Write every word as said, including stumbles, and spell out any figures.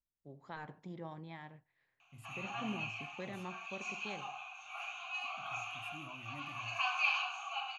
pujar, tironear, pero es como Exactamente. si fuera Es, más fuerte que él. pero es que sí, obviamente.